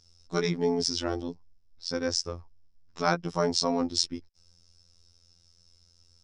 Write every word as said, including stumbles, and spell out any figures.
"Good evening, Missus Randall," said Esther, glad to find someone to speak.